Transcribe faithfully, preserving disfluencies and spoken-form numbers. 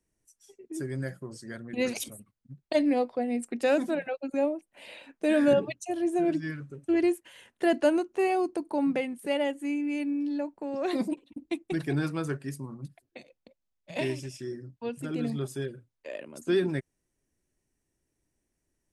Se viene a juzgar mi persona. No, Juan, escuchamos, pero no juzgamos. Pero me da mucha risa Es porque cierto. tú eres tratándote de autoconvencer así, bien loco. De que no es masoquismo, ¿no? Sí, sí, sí. Vos sí Tal vez tienes lo sea. que ver más. Estoy en